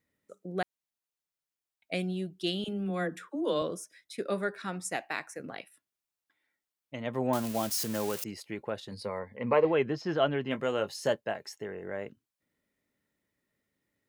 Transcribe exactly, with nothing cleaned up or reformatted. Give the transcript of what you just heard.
less, and you gain more tools to overcome setbacks in life. And everyone wants to know what these three questions are. And by the way, this is under the umbrella of setbacks theory, right?